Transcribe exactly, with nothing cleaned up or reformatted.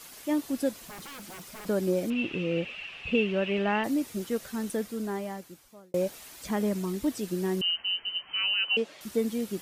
yang ku zhe do ne ni e pe yo re la ni thun ju khan zhe du na ya gi thole chale mang bu ji gi na zhen ju gi